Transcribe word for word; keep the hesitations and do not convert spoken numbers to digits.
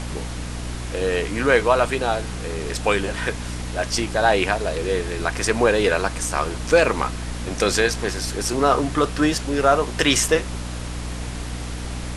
Eh, y luego a la final, eh, spoiler, la chica, la hija, la, la que se muere y era la que estaba enferma. Entonces pues es, es una, un plot twist muy raro, triste,